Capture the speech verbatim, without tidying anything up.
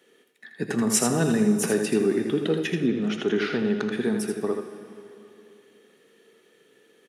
Это национальная инициатива, и тут очевидно, что решение конференции по